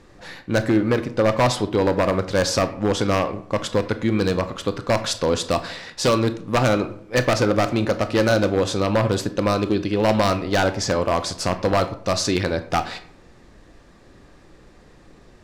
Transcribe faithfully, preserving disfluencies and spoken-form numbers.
Näkyy merkittävä kasvu työolobarometreissa vuosina kaksituhattakymmenen kaksituhattakaksitoista. Se on nyt vähän epäselvää, että minkä takia näinä vuosina mahdollisesti tämä niin kuin jotenkin laman jälkiseuraukset saattoi vaikuttaa siihen, että